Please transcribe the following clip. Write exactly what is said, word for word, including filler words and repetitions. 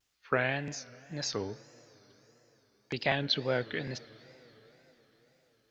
Franz Nissl began to work in the